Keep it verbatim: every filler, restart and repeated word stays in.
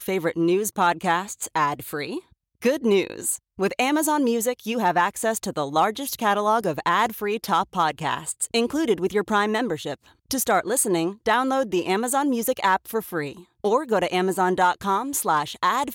Favorite news podcasts ad-free? Good news! With Amazon Music, you have access to the largest catalog of ad-free top podcasts included with your Prime membership. To start listening, download the Amazon Music app for free or go to amazon.com slash ad